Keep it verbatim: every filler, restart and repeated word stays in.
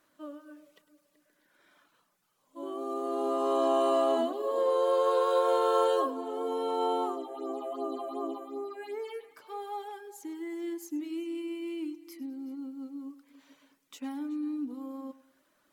Tremble.